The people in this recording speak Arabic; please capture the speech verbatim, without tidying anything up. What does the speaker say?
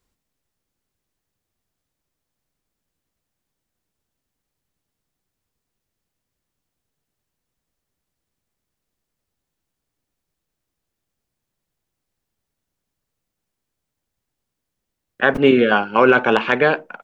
يا ابني هقول لك على حاجة.